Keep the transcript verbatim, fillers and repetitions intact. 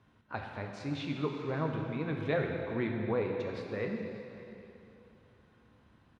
I fancy she looked round at me in a very grim way just then.